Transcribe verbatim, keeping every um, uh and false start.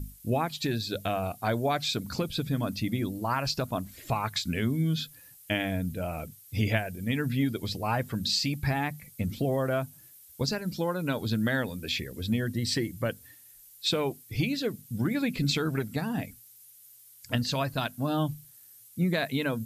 watched his. Uh, I watched some clips of him on T V. A lot of stuff on Fox News, and uh, he had an interview that was live from C PAC in Florida. Was that in Florida? No, it was in Maryland this year. It was near D C. But so he's a really conservative guy, and so I thought, well, you got you know.